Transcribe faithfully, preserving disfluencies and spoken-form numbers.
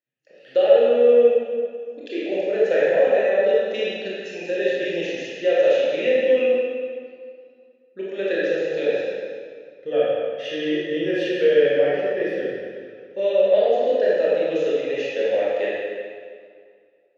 Dar, uh, ok, concurența e mare, atât timp cât îți înțelegi business-ul și piața și clientul, lucrurile trebuie să funcționeze. Clar. Și vindeți și pe marketplace-uri? Uh, am avut o tentativă să vindem și pe market.